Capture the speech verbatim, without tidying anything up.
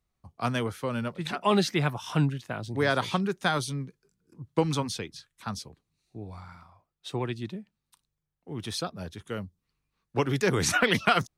And they were phoning up. Did you honestly have one hundred thousand? We had one hundred thousand bums on seats cancelled. Wow. So what did you do? Well, we just sat there just going, what do we do? Exactly.